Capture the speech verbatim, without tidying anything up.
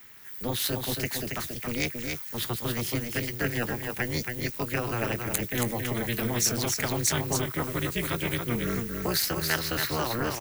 Dans ce contexte particulier, on se retrouve d'ici une petite demi-heure en compagnie du procureur de la République. Et on vous retrouve évidemment à seize heures quarante-cinq pour le Club Politique Radio Rythme Bleu. Au sommaire ce soir, le